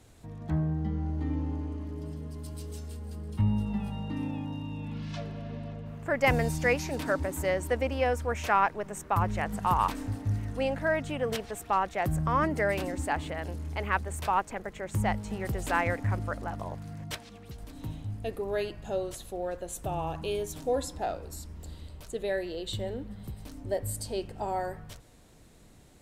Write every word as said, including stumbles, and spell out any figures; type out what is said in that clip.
For demonstration purposes, the videos were shot with the spa jets off. We encourage you to leave the spa jets on during your session and have the spa temperature set to your desired comfort level. A great pose for the spa is horse pose. It's a variation. Let's take our